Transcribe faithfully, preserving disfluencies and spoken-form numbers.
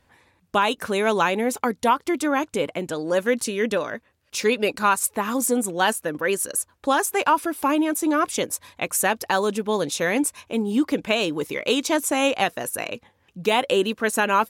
Byte clear aligners are doctor-directed and delivered to your door. Treatment costs thousands less than braces. Plus, they offer financing options, accept eligible insurance, and you can pay with your H S A F S A. Get eighty percent off